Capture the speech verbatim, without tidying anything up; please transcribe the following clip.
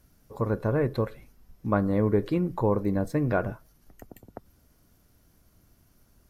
Orokorretara etorri, baina eurekin koordinatzen gara.